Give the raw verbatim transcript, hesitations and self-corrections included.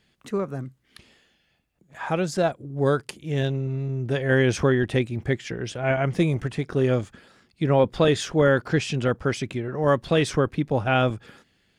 two of them. How does that work in the areas where you're taking pictures? I, I'm thinking particularly of, you know, a place where Christians are persecuted, or a place where people have